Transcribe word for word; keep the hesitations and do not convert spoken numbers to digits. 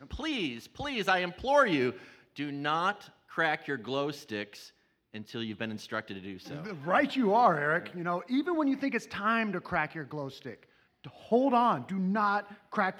Please, please, I implore you, do not crack your glow sticks until you've been instructed to do so. Right you are, Eric. You know, even when you think it's time to crack your glow stick, hold on. Do not crack